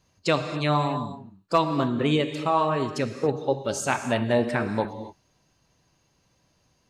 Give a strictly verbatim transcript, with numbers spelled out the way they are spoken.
chọc nhom con mình ria thôi chấm phúc hộp và sạc đèn nơi khẳng mục